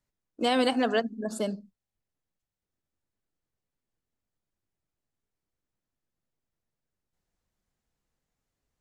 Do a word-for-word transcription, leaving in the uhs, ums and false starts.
نعمل احنا براند بنفسنا.